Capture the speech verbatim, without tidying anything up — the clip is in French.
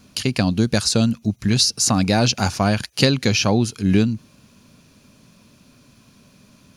crée quand deux personnes ou plus s'engagent à faire quelque chose l'une